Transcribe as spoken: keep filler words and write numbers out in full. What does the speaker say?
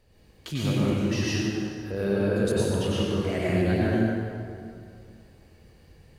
Kínos központosított erőben